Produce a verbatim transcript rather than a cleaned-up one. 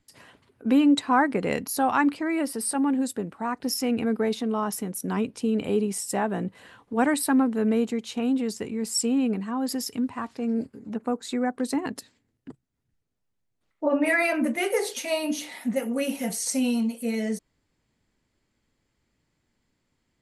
being targeted. So I'm curious, as someone who's been practicing immigration law since nineteen eighty-seven, what are some of the major changes that you're seeing, and how is this impacting the folks you represent? Well, Miriam, the biggest change that we have seen is